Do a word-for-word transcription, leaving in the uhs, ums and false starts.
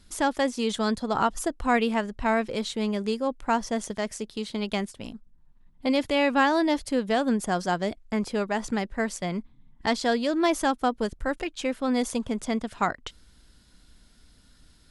myself as usual until the opposite party have the power of issuing a legal process of execution against me. And if they are vile enough to avail themselves of it, and to arrest my person, I shall yield myself up with perfect cheerfulness and content of heart.